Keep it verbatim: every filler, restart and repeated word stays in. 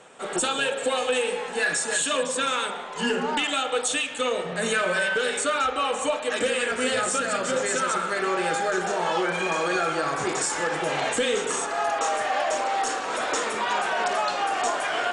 Talent Kweli, yes, yes, Showtime, yeah. Mila Machiko, hey, yo, hey, the entire motherfucking hey, band. We had such a good time. Such a great audience. Word is born, word is born. We love y'all. Peace. Word is born. Peace.